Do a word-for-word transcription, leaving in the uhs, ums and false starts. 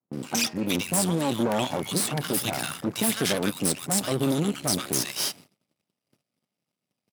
Leading family law aus Südafrika, die Kirche bei uns mit zwei Euro neunundzwanzig.